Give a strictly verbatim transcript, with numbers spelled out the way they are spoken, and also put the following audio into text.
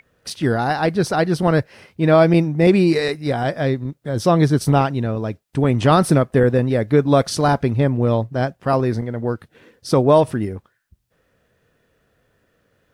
next year. I, I just, I just want to, you know, I mean, maybe, uh, yeah, I, I, as long as it's not, you know, like Dwayne Johnson up there, then yeah, good luck slapping him, Will. That probably isn't going to work so well for you.